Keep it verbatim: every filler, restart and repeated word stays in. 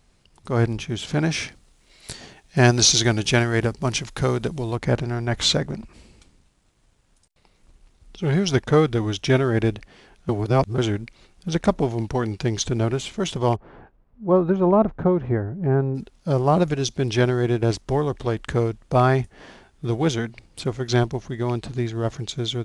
Go ahead and choose Finish. And this is going to generate a bunch of code that we'll look at in our next segment. So here's the code that was generated without Wizard. There's a couple of important things to notice. First of all, well, there's a lot of code here, and a lot of it has been generated as boilerplate code by the Wizard. So for example, if we go into these references or